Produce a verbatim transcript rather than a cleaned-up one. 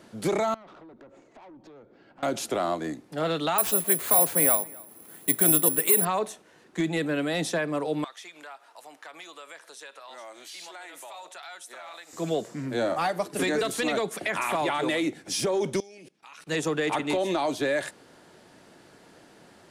Draaglijke, foute uitstraling. Nou, dat laatste vind ik fout van jou. Je kunt het op de inhoud, kun je het niet met hem eens zijn, maar om Maxime daar, of om Camille daar weg te zetten als ja, iemand met een foute uitstraling. Ja. Kom op. Ja. Maar wacht, vind, dat vind ik ook echt ah, fout. Ja, nee, zo doen. Ach, nee, zo deed ah, je niet. Kom nou zeg.